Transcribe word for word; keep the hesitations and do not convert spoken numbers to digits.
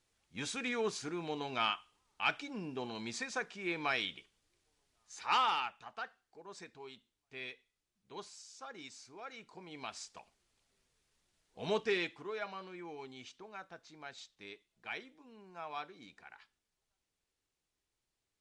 ゆすりをする者が商人の店先へ参り、さあ叩き殺せと言ってどっさり座り込みますと、表へ黒山のように人が立ちまして外聞が悪いから、